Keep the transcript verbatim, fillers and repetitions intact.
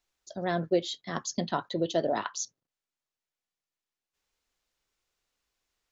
around which apps can talk to which other apps.